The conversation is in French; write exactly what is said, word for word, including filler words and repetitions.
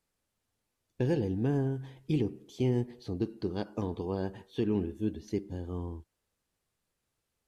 Parallèlement, il obtient son doctorat en droit selon le vœu de ses parents.